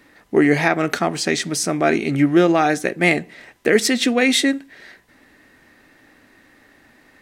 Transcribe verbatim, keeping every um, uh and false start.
where you're having a conversation with somebody and you realize that, man, their situation,